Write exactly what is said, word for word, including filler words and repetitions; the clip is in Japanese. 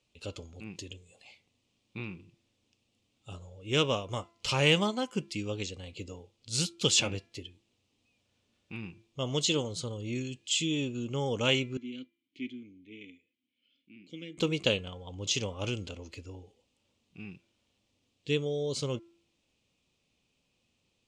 かと思ってるんよね。うん。うん、あの、いわば、まあ、絶え間なくっていうわけじゃないけど、ずっと喋ってる。うん。まあもちろんその YouTube のライブでやってるんで、うん、コメントみたいなのはもちろんあるんだろうけど、うん。でも、その、